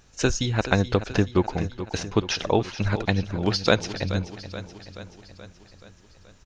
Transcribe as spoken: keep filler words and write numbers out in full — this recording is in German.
Ecstasy hat eine doppelte Wirkung: Es putscht auf und hat eine bewusstseinsverändernde Wirkung.